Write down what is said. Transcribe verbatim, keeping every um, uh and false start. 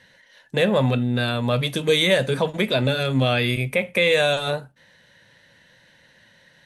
Nếu mà mình ờ, mời bê hai bê á, tôi không biết là nó mời các cái ờ,